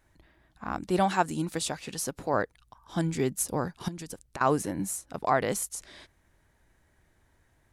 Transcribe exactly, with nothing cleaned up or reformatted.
um, they don't have the infrastructure to support hundreds or hundreds of thousands of artists.